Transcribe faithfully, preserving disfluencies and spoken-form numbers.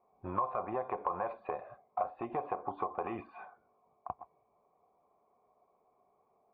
No sabía qué ponerse, así que se puso feliz.